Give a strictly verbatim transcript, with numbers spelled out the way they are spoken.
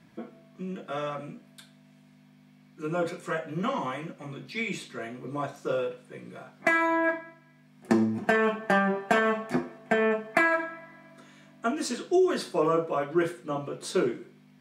um, the note at fret nine on the G string with my third finger. And this is always followed by riff number two.